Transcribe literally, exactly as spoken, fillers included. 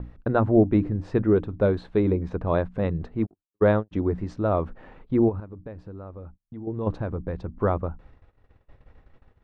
Another will be considerate of those feelings that I offend. He will surround you with his love. You will have a better lover. You will not have a better brother.